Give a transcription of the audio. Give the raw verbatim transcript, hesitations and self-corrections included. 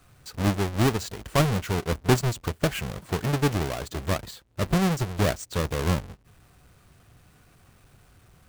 Legal, real estate, financial, or business professional for individualized advice. Opinions of guests are their own.